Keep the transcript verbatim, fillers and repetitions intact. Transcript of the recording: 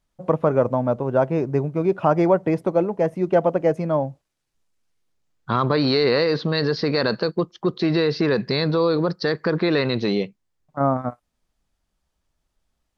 Prefer करता हूँ मैं तो जाके देखूं, क्योंकि खा के एक बार टेस्ट तो कर लूं कैसी हो, क्या पता कैसी ना हो। हाँ भाई, ये है इसमें जैसे क्या रहता है, कुछ कुछ चीजें ऐसी रहती हैं जो एक बार चेक करके लेनी चाहिए। हाँ हाँ।